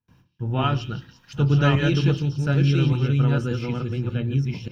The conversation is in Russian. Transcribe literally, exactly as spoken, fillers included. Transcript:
Важно, чтобы дальнейшее функционирование правозащитных механизмов